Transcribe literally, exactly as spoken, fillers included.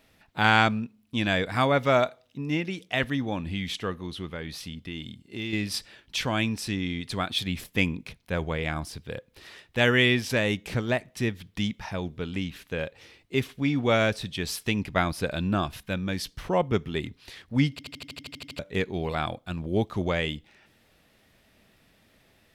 Um, you know, however, nearly everyone who struggles with O C D is trying to, to actually think their way out of it. There is a collective, deep-held belief that if we were to just think about it enough, then most probably we could it all out and walk away